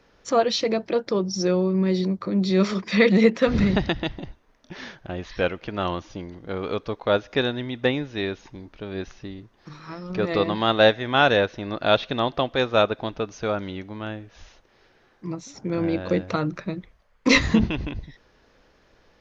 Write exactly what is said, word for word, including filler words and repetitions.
Essa hora chega pra todos. Eu imagino que um dia eu vou perder também. Ah, espero que não, assim. Eu, eu tô quase querendo me benzer, assim, pra ver se. Ah, Que eu tô é. numa leve maré, assim. não- Acho que não tão pesada quanto a do seu amigo, mas. Nossa, meu amigo, É. coitado, cara.